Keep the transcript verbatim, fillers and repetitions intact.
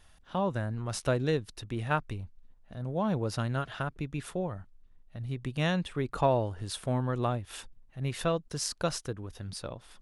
How then must I live to be happy? And why was I not happy before? And he began to recall his former life, and he felt disgusted with himself.